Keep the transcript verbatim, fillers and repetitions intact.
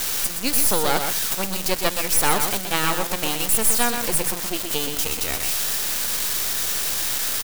used to look when you did them yourself, and now with the Manny system is a complete game changer.